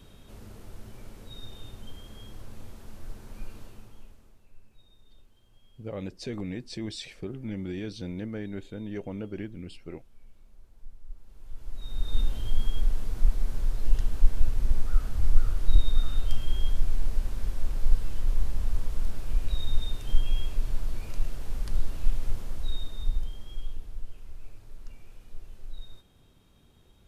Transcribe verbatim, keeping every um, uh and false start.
Daɣen d tagnit i usekfel n yimedyazen imaynuten yuɣen abrid n usefru.